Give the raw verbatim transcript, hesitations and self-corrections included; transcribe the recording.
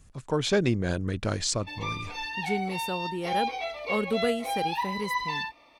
Of course, any man may die suddenly. जिनमें Saudi अरब और Dubai सरे फहरिस्त हैं।